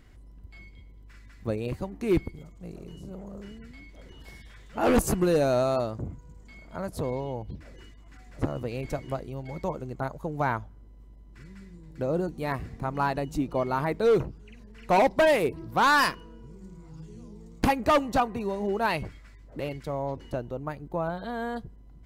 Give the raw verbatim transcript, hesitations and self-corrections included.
Vậy nghe không kịp. Alexander Alexo. Sao vậy nghe chậm vậy, nhưng mà mỗi tội là người ta cũng không vào. Đỡ được nha. Timeline đang chỉ còn là hai mươi tư. Có P và thành công trong tình huống hú này. Đen cho Trần Tuấn Mạnh quá.